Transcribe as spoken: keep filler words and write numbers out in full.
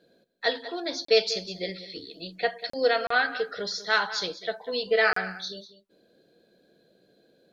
Alcune specie di delfini catturano anche crostacei, tra cui i granchi.